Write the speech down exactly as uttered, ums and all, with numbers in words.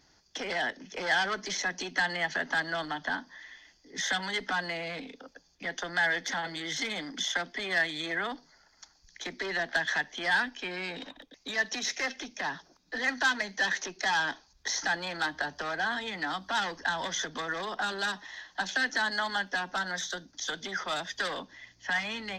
και, και ρώτησα τι ήταν αυτά τα ονόματα. So μου είπανε για το Maritime Museum, στο πήγα γύρω και πήρα τα χαρτιά και γιατί σκέφτηκα. Δεν πάμε τακτικά στα νήματα τώρα, you know, πάω όσο μπορώ, αλλά αυτά τα ονόματα πάνω στο, στο τοίχο αυτό θα είναι